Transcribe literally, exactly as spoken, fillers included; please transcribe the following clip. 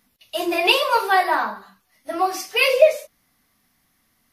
In the name of Allah, the most gracious,